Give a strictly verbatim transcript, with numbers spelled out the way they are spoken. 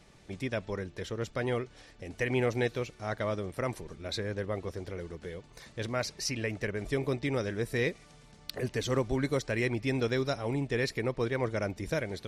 emitida por el Tesoro español, en términos netos, ha acabado en Frankfurt, la sede del Banco Central Europeo. Es más, sin la intervención continua del B C E, el Tesoro Público estaría emitiendo deuda a un interés que no podríamos garantizar en estos